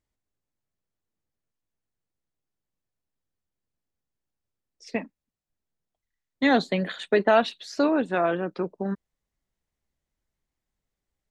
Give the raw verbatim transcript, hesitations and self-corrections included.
Sim. Eles têm que respeitar as pessoas, já já estou com.